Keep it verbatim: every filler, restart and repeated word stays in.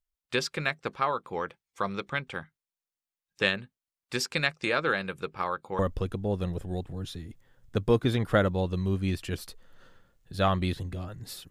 disconnect the power cord from the printer. Then, disconnect the other end of the power cord. More applicable than with World War Z. The book is incredible. The movie is just zombies and guns.